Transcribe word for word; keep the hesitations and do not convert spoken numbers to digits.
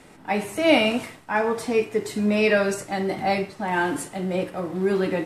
I think I will take the tomatoes and the eggplants and make a really good